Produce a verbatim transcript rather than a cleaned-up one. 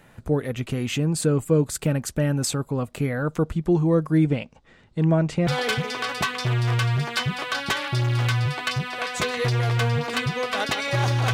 support education so folks can expand the circle of care for people who are grieving. In Montana,